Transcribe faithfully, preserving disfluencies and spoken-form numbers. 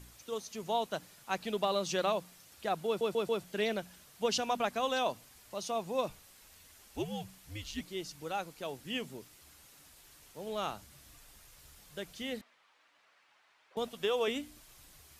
trouxe de volta aqui no Balanço Geral, que a boa foi, foi, foi, treina. Vou chamar pra cá o Léo, por favor. Vamos medir aqui esse buraco que é ao vivo. Vamos lá. Daqui. Quanto deu aí?